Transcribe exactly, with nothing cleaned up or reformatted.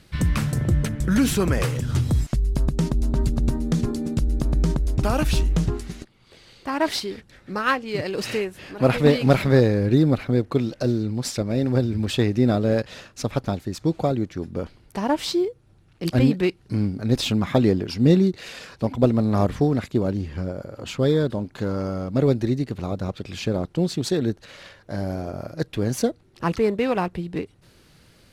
Le sommaire. تعرفشي تعرفشي معالي الأستاذ. مرحبا مرحبا ريم، مرحبا بكل المستمعين والمشاهدين على صفحتنا على الفيسبوك وعلى اليوتيوب. تعرفشي البي بي الناتج المحلي الإجمالي، دونك قبل ما نعرفوه نحكيو عليه شوية. دونك مروان دريدي كيف العادة هبطت للشارع التونسي وسألت التوانسة على البي ان بي ولا على البي بي؟